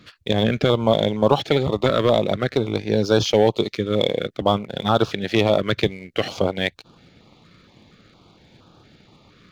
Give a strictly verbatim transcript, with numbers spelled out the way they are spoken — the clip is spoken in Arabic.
يعني انت لما لما رحت الغردقة بقى، الاماكن اللي هي زي الشواطئ كده، طبعا انا عارف ان فيها اماكن تحفة هناك.